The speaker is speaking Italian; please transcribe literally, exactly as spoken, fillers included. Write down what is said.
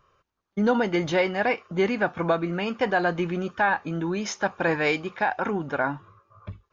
Il nome del genere deriva probabilmente dalla divinità induista pre-vedica Rudra.